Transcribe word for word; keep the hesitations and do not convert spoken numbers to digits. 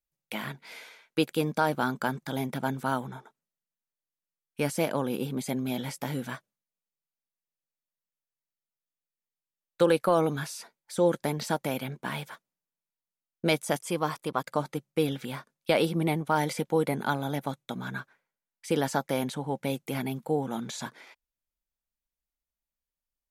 pitkään, pitkin taivaan kantta lentävän vaunun. Ja se oli ihmisen mielestä hyvä. Tuli kolmas, suurten sateiden päivä. Metsät sivahtivat kohti pilviä ja ihminen vaelsi puiden alla levottomana, sillä sateen suhu peitti hänen kuulonsa